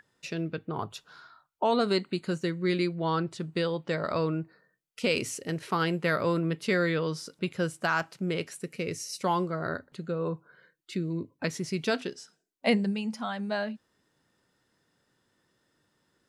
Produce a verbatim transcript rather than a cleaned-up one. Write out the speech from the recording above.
but not all of it, because they really want to build their own case and find their own materials, because that makes the case stronger to go to I C C judges. In the meantime, uh...